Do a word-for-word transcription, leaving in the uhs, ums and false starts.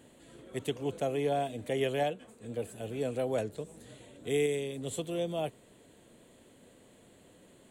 Este club está arriba en Calle Real, en, arriba en Rehue Alto. Eh, nosotros hemos